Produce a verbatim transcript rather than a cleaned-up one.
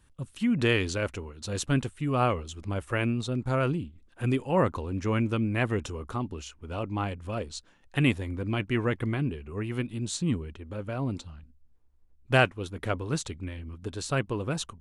A few days afterwards I spent a few hours with my friends and Paralis, and the oracle enjoined them never to accomplish, without my advice, anything that might be recommended or even insinuated by Valentine. That was the Kabbalistic name of the disciple of Escobal.